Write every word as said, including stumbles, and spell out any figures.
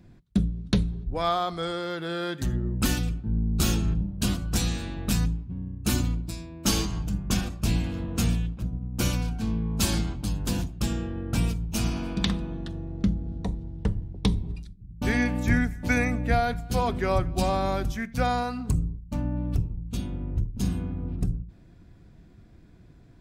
Why I murdered you. Did you think I'd forgot what you done?